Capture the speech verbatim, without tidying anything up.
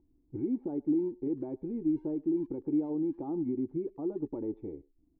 Recycling એ battery recycling પ્રક્રિયાઓની કામગીરીથી અલગ પડે છે.